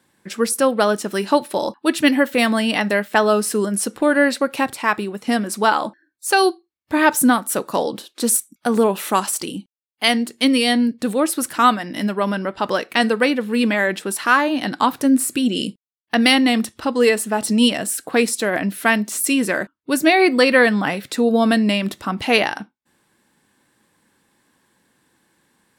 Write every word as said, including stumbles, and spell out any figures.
were still relatively hopeful, which meant her family and their fellow Sullan supporters were kept happy with him as well. So, perhaps not so cold, just a little frosty. And in the end, divorce was common in the Roman Republic, and the rate of remarriage was high and often speedy. A man named Publius Vatinius, quaestor and friend to Caesar, was married later in life to a woman named Pompeia.